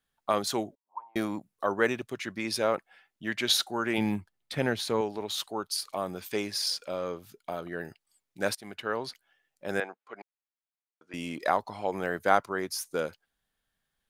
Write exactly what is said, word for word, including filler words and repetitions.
Um, so when you are ready to put your bees out, you're just squirting ten or so little squirts on the face of uh, your nesting materials, and then putting the alcohol in there evaporates, the